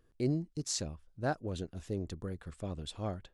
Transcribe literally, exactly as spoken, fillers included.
In itself, that wasn't a thing to break her father's heart.